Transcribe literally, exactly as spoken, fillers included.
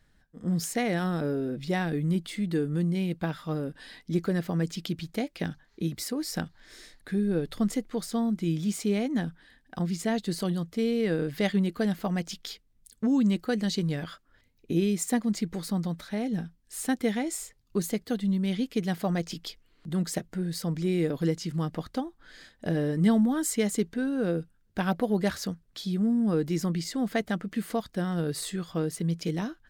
On sait, hein, euh, via une étude menée par euh, l'école informatique Epitech et Ipsos, que euh, trente-sept pour cent des lycéennes envisagent de s'orienter euh, vers une école informatique ou une école d'ingénieurs. Et cinquante-six pour cent d'entre elles s'intéressent au secteur du numérique et de l'informatique. Donc ça peut sembler relativement important. Euh, néanmoins, c'est assez peu euh, par rapport aux garçons qui ont euh, des ambitions en fait un peu plus fortes hein, sur euh, ces métiers-là.